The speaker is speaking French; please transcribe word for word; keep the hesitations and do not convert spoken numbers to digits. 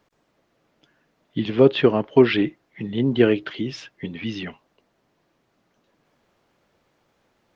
Ils votent sur un projet, une ligne directrice, une vision.